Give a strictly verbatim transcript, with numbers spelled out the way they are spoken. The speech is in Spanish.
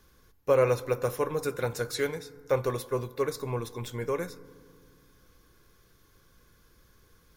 Para las plataformas de transacciones, tanto los productores como los consumidores